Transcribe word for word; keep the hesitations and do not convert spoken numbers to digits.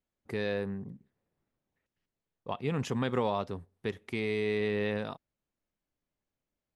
che boh, io non ci ho mai provato perché